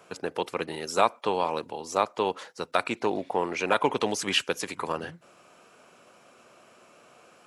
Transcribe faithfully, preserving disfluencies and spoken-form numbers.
trestné potvrdenie za to, alebo za to, za takýto úkon, že nakoľko to musí byť špecifikované?